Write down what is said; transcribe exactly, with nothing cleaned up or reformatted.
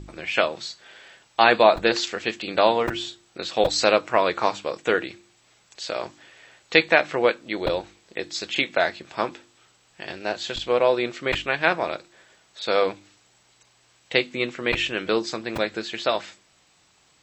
on their shelves. I bought this for fifteen dollars. This whole setup probably cost about thirty dollars. So, take that for what you will. It's a cheap vacuum pump, and that's just about all the information I have on it. So, take the information and build something like this yourself.